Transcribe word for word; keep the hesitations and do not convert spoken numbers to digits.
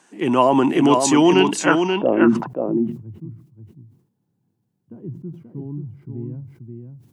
enormen Emotionen, Emotionen erst gar nicht. Da ist es schon schwer, schwer.